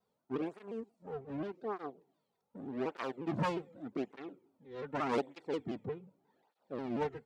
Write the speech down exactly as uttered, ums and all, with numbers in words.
Usually, we need to you have to identify people, you have to identify people, uh, you have to